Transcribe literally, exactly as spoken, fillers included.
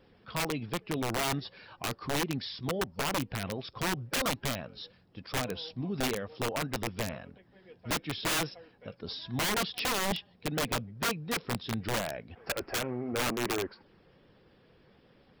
colleague Victor Laurens are creating small body panels called belly pads to try to smooth the airflow under the van. Victor says that the smallest change can make a big difference in drag. A ten millimeter